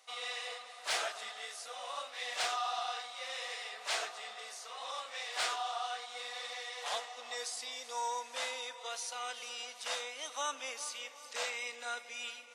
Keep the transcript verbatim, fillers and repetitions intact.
मजलिसों में आइए, मजलिसों में आइए, अपने सीनों में बसा लीजिए गमे सिद्दे नबी।